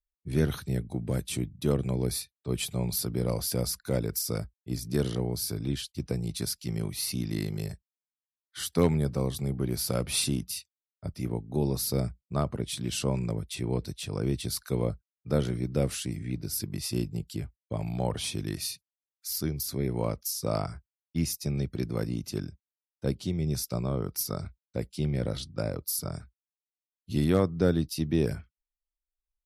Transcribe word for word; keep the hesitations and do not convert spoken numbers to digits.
Верхняя губа чуть дернулась, точно он собирался оскалиться и сдерживался лишь титаническими усилиями. «Что мне должны были сообщить?» От его голоса, напрочь лишенного чего-то человеческого, даже видавшие виды собеседники поморщились. Сын своего отца, истинный предводитель. Такими не становятся, такими рождаются. Ее отдали тебе.